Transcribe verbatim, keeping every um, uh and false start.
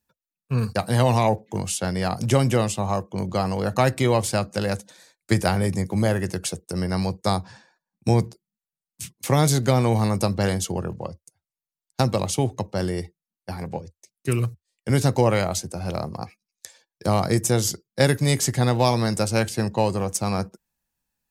Mm. Ja he on haukkunut sen ja John Jones on haukkunut Ngannou ja kaikki U F C-ottelijat pitää niitä niin kuin merkityksettöminä, mutta, mutta Francis Ngannouhan on tämän pelin suurin voittaja. Hän pelasi uhkapeliä ja hän voitti. Kyllä. Ja nyt hän korjaa sitä hedelmää. Ja itse asiassa Erik Niksik, hänen valmentajansa Extreme Couture, sanoi, että